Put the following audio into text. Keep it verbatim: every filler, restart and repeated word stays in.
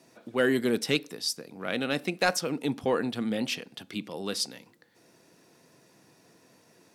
where you're going to take this thing, right? And I think that's important to mention to people listening.